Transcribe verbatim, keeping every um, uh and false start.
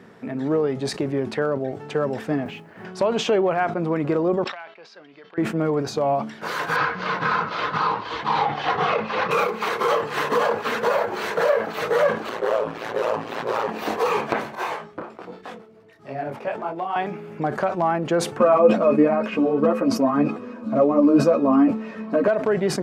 and really just give you a terrible, terrible finish. So I'll just show you what happens when you get a little bit of practice and when you get pretty familiar with the saw. And I've kept my line, my cut line, just proud of the actual reference line. I don't want to lose that line. And I've got a pretty decent